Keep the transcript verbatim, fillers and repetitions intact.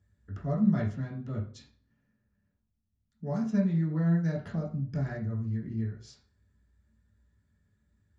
Pardon, my friend, but why then are you wearing that cotton bag over your ears?